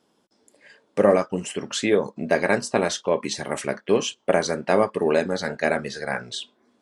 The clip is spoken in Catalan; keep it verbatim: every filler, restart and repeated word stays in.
Però la construcció de grans telescopis reflectors presentava problemes encara més grans.